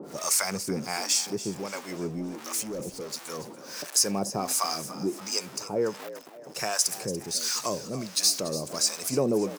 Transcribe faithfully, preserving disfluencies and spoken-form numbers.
uh, Fantasy and Ash. This is one that we reviewed a few episodes ago. It's in my top five with the entire cast of characters. Oh, let me just start off by saying, if you don't know what